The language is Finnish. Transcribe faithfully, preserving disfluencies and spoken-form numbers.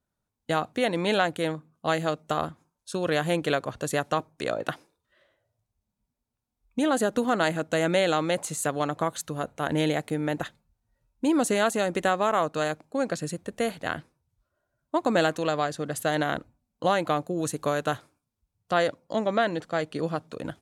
Ja pienimmilläänkin aiheuttaa suuria henkilökohtaisia tappioita. Millaisia tuhonaiheuttajia meillä on metsissä vuonna kaksituhattaneljäkymmentä? Millaisiin asioihin pitää varautua ja kuinka se sitten tehdään? Onko meillä tulevaisuudessa enää lainkaan kuusikoita tai onko männyt kaikki uhattuina?